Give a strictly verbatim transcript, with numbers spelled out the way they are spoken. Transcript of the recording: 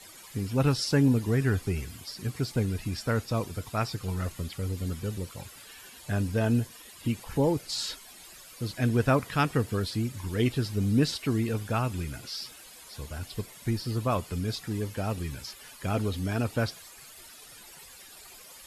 means let us sing the greater themes. Interesting that he starts out with a classical reference rather than a biblical. And then he quotes, says, and without controversy, great is the mystery of godliness. So that's what the piece is about, the mystery of godliness. God was manifest